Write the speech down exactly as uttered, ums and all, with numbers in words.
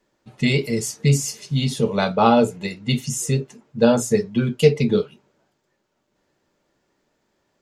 L'indemnité est spécifiée sur la base des déficits dans ces deux catégories.